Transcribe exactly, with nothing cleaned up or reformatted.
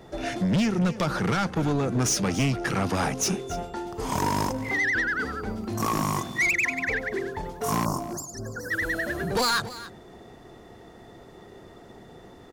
мирно похрапывала на своей кровати. Баб!